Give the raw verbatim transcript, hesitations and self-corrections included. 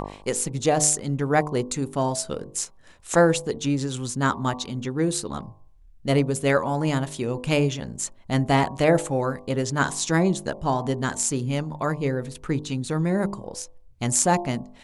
It suggests indirectly two falsehoods. First, that Jesus was not much in Jerusalem, that he was there only on a few occasions, and that, therefore, it is not strange that Paul did not see him or hear of his preachings or miracles. And second,